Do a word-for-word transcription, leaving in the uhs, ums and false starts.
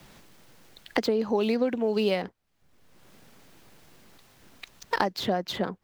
अच्छा ये Hollywood movie है। अच्छा, अच्छा।